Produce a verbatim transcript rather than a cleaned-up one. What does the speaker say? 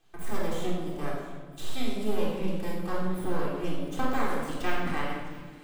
测的是你的事业运跟工作运，抽到了几张牌？